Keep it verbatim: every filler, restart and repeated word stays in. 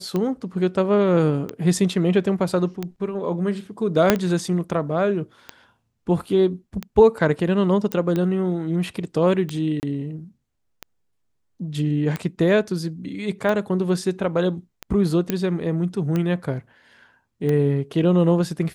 assunto porque eu tava recentemente eu tenho passado por, por algumas dificuldades assim no trabalho, porque, pô, cara, querendo ou não, tô trabalhando em um, em um escritório de, de arquitetos e, e, cara, quando você trabalha pros outros é, é muito ruim, né, cara? É, querendo ou não, você tem que